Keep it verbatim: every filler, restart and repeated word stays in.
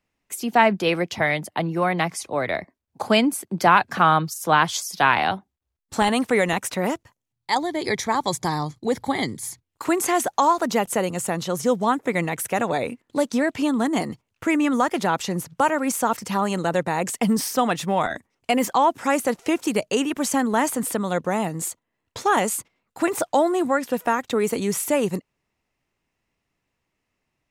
sixty-five day returns on your next order. Quince.com slash style. Planning for your next trip? Elevate your travel style with Quince. Quince has all the jet-setting essentials you'll want for your next getaway, like European linen, premium luggage options, buttery soft Italian leather bags, and so much more. And is all priced at fifty to eighty percent less than similar brands. Plus, Quince only works with factories that use safe and